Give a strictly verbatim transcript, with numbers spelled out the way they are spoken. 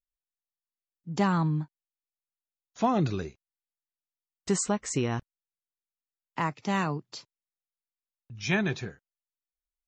Dumb. Fondly. Dyslexia. Act out. Janitor.